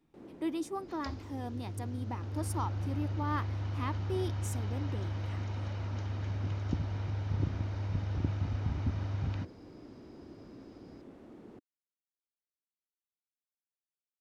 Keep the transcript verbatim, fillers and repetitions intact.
โดยในช่วงกลางเทอมเนี่ยจะมีแบบทดสอบที่เรียกว่า Happy เซเว่น Day ค่ะ